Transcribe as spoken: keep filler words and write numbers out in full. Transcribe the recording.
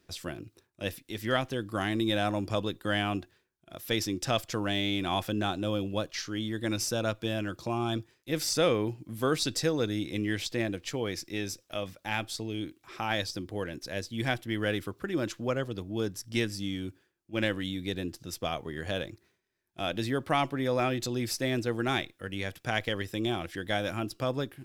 best friend. If if you're out there grinding it out on public ground, uh, facing tough terrain, often not knowing what tree you're going to set up in or climb, if so, versatility in your stand of choice is of absolute highest importance, as you have to be ready for pretty much whatever the woods gives you whenever you get into the spot where you're heading. Uh, does your property allow you to leave stands overnight, or do you have to pack everything out? If you're a guy that hunts public,